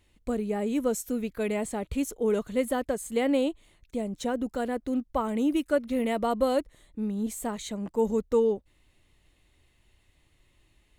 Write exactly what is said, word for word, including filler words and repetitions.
पर्यायी वस्तू विकण्यासाठीच ओळखले जात असल्याने त्यांच्या दुकानातून पाणी विकत घेण्याबाबत मी साशंक होतो.